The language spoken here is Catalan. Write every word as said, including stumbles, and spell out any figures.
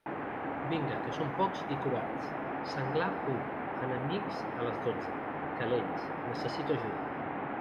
Vinga, que som pocs i covards. Senglar u, enemics a les dotze. Calents, necessito ajuda.